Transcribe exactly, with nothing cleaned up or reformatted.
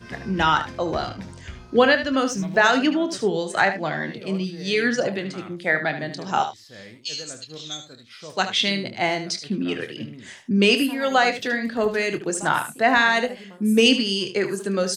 not alone. One of the most valuable tools I've learned in the years I've been taking care of my mental health is reflection and community. Maybe your life during COVID was not bad. Maybe it was the most